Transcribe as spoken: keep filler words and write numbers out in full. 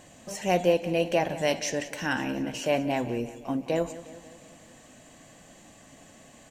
Wrth rhedeg neu gerdded trwy'r cae yn y lle newydd, ond dewch